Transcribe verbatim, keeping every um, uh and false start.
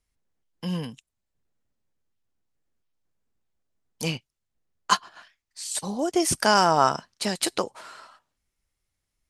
うん。ええ。あ、そうですか。じゃあちょっと、